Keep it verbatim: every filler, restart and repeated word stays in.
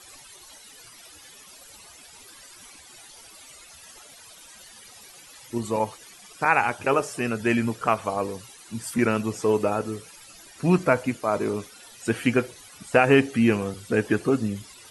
Os orcs. Cara, aquela cena dele no cavalo, inspirando o soldado. Puta que pariu. Você fica... Você arrepia, mano. Você arrepia todinho.